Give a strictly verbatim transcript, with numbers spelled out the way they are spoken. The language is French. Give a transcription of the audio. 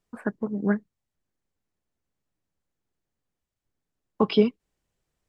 Ça pourrait, ouais. Ok.